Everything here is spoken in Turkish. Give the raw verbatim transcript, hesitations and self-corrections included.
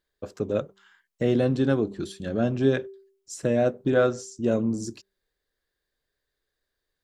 haftada eğlencene bakıyorsun ya. Bence seyahat biraz yalnızlık